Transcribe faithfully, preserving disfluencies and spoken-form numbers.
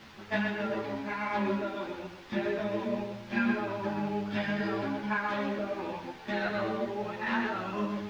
Hello, hello, hello, hello, hello.